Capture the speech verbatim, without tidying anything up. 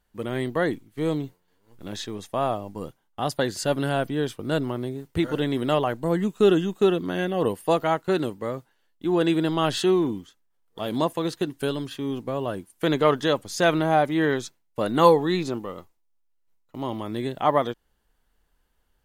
but I ain't break. You feel me? And that shit was foul. But I was facing seven and a half years for nothing, my nigga. People right. didn't even know, like, bro, you could have, you could have, man. No, the fuck I couldn't have, bro. You wasn't even in my shoes. Like, motherfuckers couldn't fill them shoes, bro. Like, finna go to jail for seven and a half years for no reason, bro. Come on, my nigga. I'd rather...